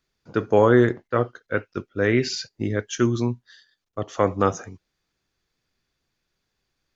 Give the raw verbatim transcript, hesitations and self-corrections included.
The boy dug at the place he had chosen, but found nothing.